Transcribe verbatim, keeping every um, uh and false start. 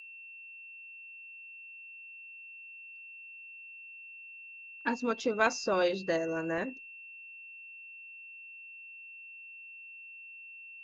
As motivações dela, né?